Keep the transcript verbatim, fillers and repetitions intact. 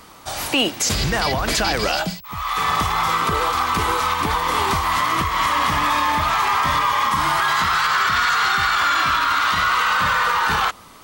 Feet. Now on Tyra.